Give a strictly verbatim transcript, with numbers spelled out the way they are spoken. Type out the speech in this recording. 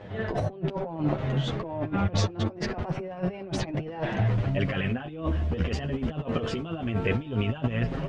junto con, pues, con personas con discapacidad de nuestra entidad. El calendario, del que se han editado aproximadamente mil unidades,